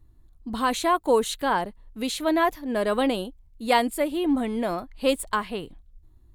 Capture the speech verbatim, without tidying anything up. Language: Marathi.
भाषाकोषकार विश्वनाथ नरवणे यांचंही म्हणणं हेच आहे.